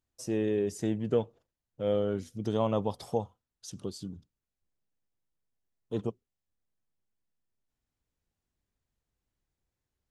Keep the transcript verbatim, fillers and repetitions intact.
C'est, c'est évident. Euh, je voudrais en avoir trois, si possible. Et toi?